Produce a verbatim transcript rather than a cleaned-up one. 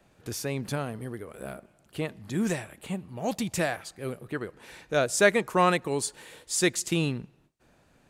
At the same time, here we go. Uh, can't do that. I can't multitask. Oh, here we go. Uh, Second Chronicles sixteen.